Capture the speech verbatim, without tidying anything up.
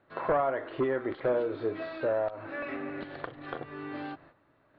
product here because it's uh,